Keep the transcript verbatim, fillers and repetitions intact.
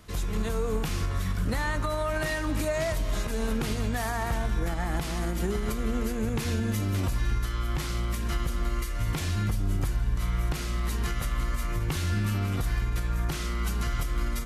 You know, not gonna let them catch the midnight rider.